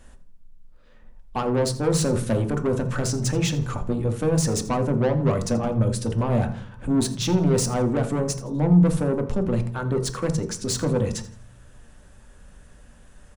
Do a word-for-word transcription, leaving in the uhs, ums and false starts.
I was also favoured with a presentation copy of verses by the one writer I most admire, whose genius I reverenced long before the public and its critics discovered it.